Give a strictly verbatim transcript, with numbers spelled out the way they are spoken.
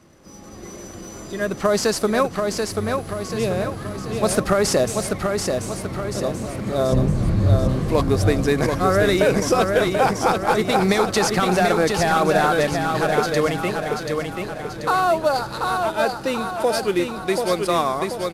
Do you know the process for milk? Process for milk? Process yeah. for milk? Process yeah. What's the process? What's the process? What's the process? Um, um, plug those things in. Oh really? Oh really? Do you think milk just comes out of a cow without them having to do anything? Having to do anything? Oh, well, I think possibly these ones are.